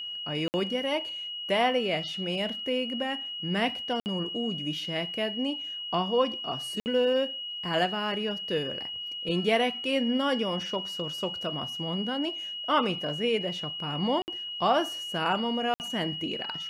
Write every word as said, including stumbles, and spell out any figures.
A jó gyerek teljes mértékben megtanul úgy viselkedni, ahogy a szülő elvárja tőle. Én gyerekként nagyon sokszor szoktam azt mondani, amit az édesapám mond, az számomra a szentírás.